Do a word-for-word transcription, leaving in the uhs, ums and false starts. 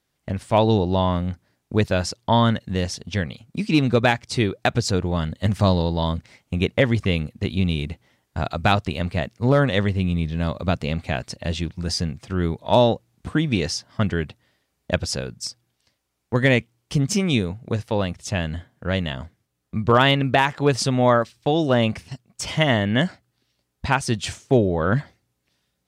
and follow along with us on this journey. You could even go back to episode one and follow along and get everything that you need uh, about the MCAT. Learn everything you need to know about the MCAT as you listen through all previous one hundred episodes. We're going to continue with Full Length ten right now. Brian back with some more Full Length ten, Passage four.